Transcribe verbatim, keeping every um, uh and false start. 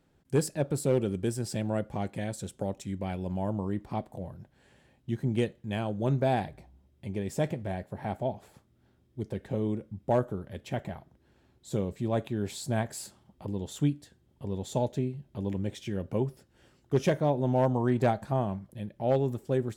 This episode of the Business Samurai Podcast is brought to you by Lamar Marie Popcorn. You can get now one bag and get a second bag for half off with the code Barker at checkout. So if you like your snacks a little sweet, a little salty, a little mixture of both, go check out lamar marie dot com, and all of the flavors